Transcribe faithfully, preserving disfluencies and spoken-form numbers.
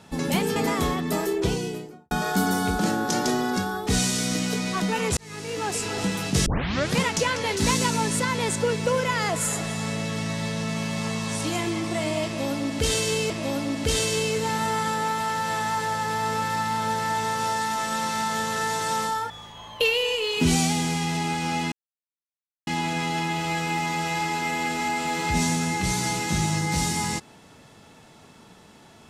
Mira que anda en Delia González Culturas. Siempre contigo, contigo. Iré.